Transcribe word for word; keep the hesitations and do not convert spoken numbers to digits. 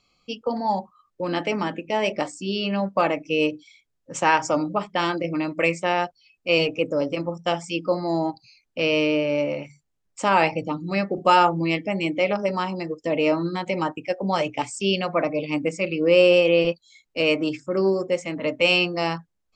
Y como una temática de casino para que, o sea, somos bastantes, una empresa eh, que todo el tiempo está así como, eh, sabes, que estamos muy ocupados, muy al pendiente de los demás y me gustaría una temática como de casino para que la gente se libere, eh, disfrute, se entretenga.